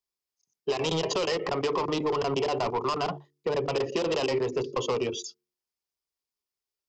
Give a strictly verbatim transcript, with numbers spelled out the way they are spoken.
la Niña Chole cambió conmigo una mirada burlona que me pareció de alegres desposorios.